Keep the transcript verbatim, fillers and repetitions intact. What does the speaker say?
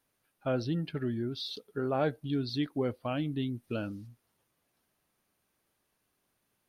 Has introduced live music within the plan.